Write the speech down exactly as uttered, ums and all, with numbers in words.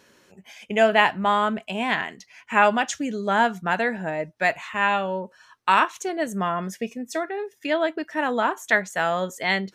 you know, that mom and how much we love motherhood, but how often as moms we can sort of feel like we've kind of lost ourselves. And